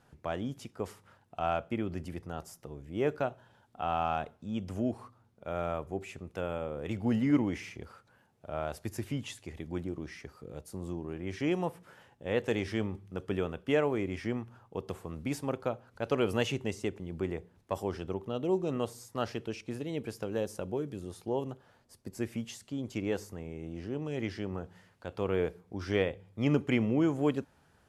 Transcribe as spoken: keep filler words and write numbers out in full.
политиков периода девятнадцатого века и двух, в общем-то, регулирующих, специфических регулирующих цензуру режимов. Это режим Наполеона Первого и режим Отто фон Бисмарка, которые в значительной степени были похожи друг на друга, но с нашей точки зрения представляют собой, безусловно, специфические интересные режимы, режимы, которые уже не напрямую вводят